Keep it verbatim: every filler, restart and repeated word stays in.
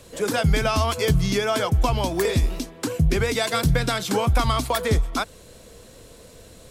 Joseph Miller on A V A, you come away. Baby, you can spend and she won't come and forty.